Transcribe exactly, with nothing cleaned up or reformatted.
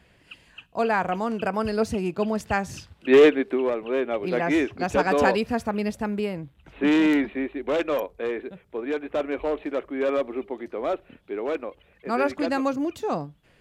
Hola, Ramón, Ramón Elósegui, ¿cómo estás? Bien, ¿y tú, Almudena? Pues ¿Y aquí, las, escuchando... las agacharizas también están bien? Sí, sí, sí. Bueno, eh, podrían estar mejor si las cuidáramos un poquito más, pero bueno... ¿No las dedicando... cuidamos mucho?